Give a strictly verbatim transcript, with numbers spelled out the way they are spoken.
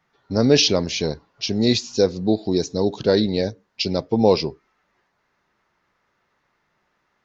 Namyślam się, czy miejsce wybuchu jest na Ukrainie, czy na Pomorzu